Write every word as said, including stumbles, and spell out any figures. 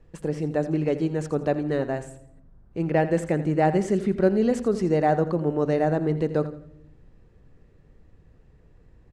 trescientas mil gallinas contaminadas. En grandes cantidades, el fipronil es considerado como moderadamente tóxico.